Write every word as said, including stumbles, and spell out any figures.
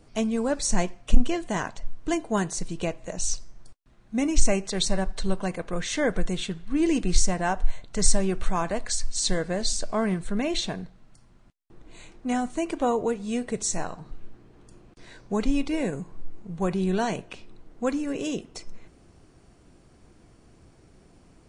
and your website can give that. Blink once if you get this. Many sites are set up to look like a brochure, but they should really be set up to sell your products, service, or information. Now think about what you could sell. What do you do? What do you like? What do you eat?